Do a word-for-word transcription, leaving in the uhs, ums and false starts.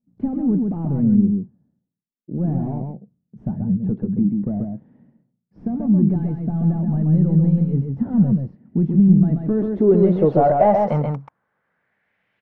Tell me what's bothering you. Well, Simon took a deep breath. Some of the guys found out my middle name is Thomas, which means my first two initials are S and...